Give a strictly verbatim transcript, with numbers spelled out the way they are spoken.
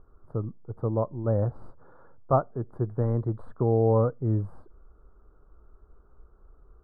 it's a, it's a lot less, but its advantage score is